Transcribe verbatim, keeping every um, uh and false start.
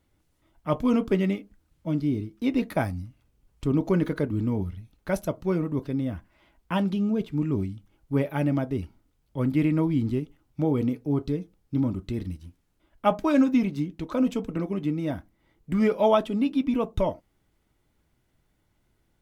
Apuoyo nopenje ni, Onjiri, idhi kanye? To nokone kaka dwe noore. Kasto Apuoyo nodwoke niya, an gi ng'wech moloyi, we an ema adhi. Onjiri nowinje mowene ote ni mondo terne ji. Apuoyo nodhir ji, to kanochopo to nokono ji niya, dwe owacho ni gibiro tho.